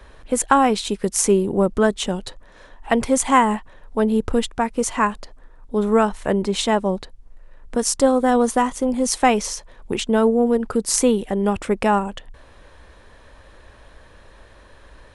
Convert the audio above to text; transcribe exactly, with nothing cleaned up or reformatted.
His eyes, she could see, were bloodshot, and his hair, when he pushed back his hat, was rough and dishevelled. But still there was that in his face which no woman could see and not regard.